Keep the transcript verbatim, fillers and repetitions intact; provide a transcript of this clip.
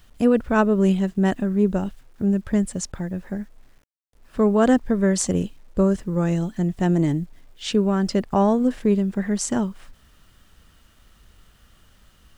it would probably have met a rebuff from the princess part of her. For what a perversity, both royal and feminine, she wanted all the freedom for herself.